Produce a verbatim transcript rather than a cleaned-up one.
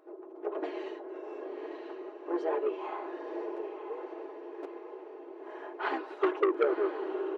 Where's Abby? I'm fucking dead.